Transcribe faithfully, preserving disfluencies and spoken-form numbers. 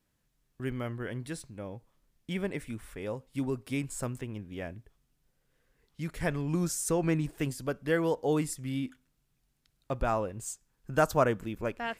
Remember and just know, even if you fail, you will gain something in the end. You can lose so many things, but there will always be a balance. That's what I believe. Like, That's